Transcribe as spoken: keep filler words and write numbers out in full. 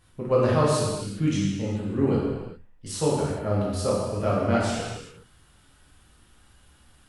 But when the house of Kifuji came to ruin, Isogai found himself without a master.